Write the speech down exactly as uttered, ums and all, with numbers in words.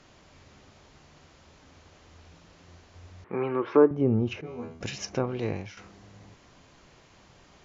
минус один ничего не представляешь.